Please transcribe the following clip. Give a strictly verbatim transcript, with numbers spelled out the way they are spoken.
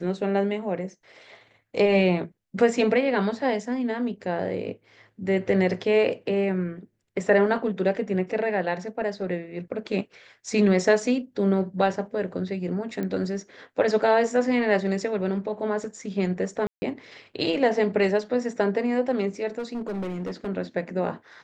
no son las mejores, eh, pues siempre llegamos a esa dinámica de, de tener que em, estar en una cultura que tiene que regalarse para sobrevivir, porque si no es así, tú no vas a poder conseguir mucho. Entonces, por eso cada vez estas generaciones se vuelven un poco más exigentes también y las empresas pues están teniendo también ciertos inconvenientes con respecto a,